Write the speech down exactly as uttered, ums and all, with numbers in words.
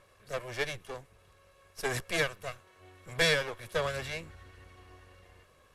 Garrullerito se despierta, ve a los que estaban allí